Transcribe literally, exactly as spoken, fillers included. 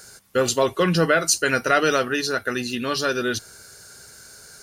Pels balcons oberts penetrava la brisa caliginosa de les nits.